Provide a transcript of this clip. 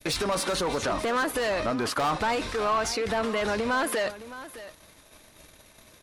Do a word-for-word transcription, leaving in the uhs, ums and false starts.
知ってますか、しょうこちゃん。知ってます。何ですか？バイクを集団で乗ります。